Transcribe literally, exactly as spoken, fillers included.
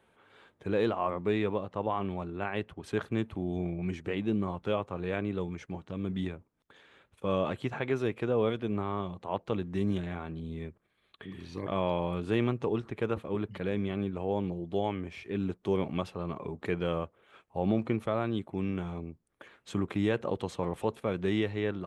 تلاقي العربية بقى طبعا ولعت وسخنت ومش بعيد انها تعطل يعني لو مش مهتم بيها. فاكيد حاجة زي كده وارد انها تعطل الدنيا يعني. بالظبط. آه زي ما انت قلت كده في اول الكلام، يعني اللي هو الموضوع مش قلة طرق مثلا او كده. هو ممكن فعلا يكون آم، سلوكيات او تصرفات فردية هي اللي